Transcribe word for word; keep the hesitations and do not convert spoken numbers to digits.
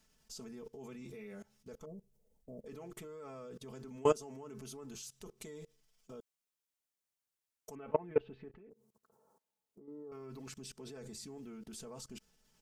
ça veut dire over the air, d'accord? Et donc, euh, il y aurait de moins en moins le besoin de stocker euh, qu'on a vendu à la société. Et euh, donc, je me suis posé la question de, de savoir ce que je...